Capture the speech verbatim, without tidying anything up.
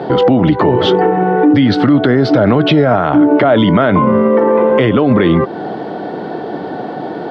Los públicos. Disfrute esta noche a Calimán, el hombre